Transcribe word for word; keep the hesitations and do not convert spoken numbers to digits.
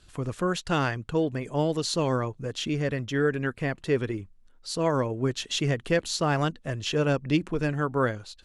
for the first time told me all the sorrow that she had endured in her captivity, sorrow which she had kept silent and shut up deep within her breast.